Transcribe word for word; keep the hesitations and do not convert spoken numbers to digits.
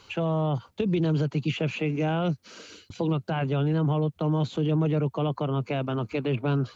és a többi nemzeti kisebbséggel fognak tárgyalni. Nem hallottam azt, hogy a magyarokkal akarnak ebben a kérdésben